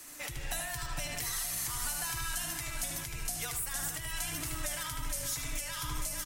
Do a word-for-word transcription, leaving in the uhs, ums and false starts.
Your